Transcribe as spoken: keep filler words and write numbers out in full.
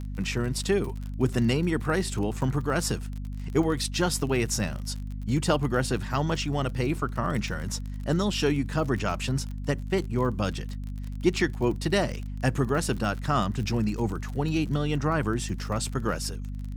insurance too with the Name Your Price tool from Progressive. It works just the way it sounds. You tell Progressive how much you want to pay for car insurance, and they'll show you coverage options that fit your budget. Get your quote today at Progressive dot com to join the over twenty-eight million drivers who trust Progressive.